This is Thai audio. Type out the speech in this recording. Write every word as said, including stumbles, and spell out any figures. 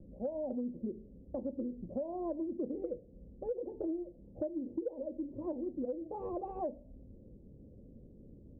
พ่อมึงสิปกติพ่อมึงสิไม่ปกติคนที่อะไรกินข้าวก๋วยเตี๋ยวบ้าเปล่า